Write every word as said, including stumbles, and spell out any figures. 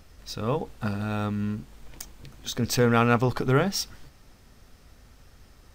So, um, just going to turn around and have a look at the race.